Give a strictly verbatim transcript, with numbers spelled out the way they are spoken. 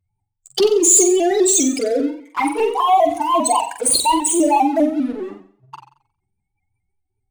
In the simulation game, I think I have hijacked this fancy Lamborghini.